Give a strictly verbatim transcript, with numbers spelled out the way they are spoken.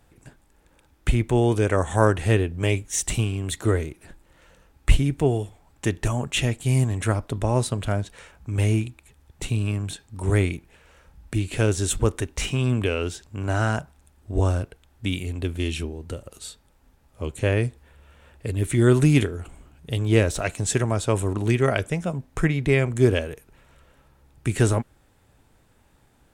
People that are hard-headed makes teams great. People that don't check in and drop the ball sometimes make teams great because it's what the team does, not what the individual does. Okay? And if you're a leader, and yes, I consider myself a leader, I think I'm pretty damn good at it because I'm